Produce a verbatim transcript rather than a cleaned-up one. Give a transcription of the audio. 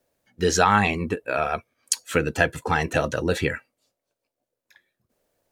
designed uh, for the type of clientele that live here.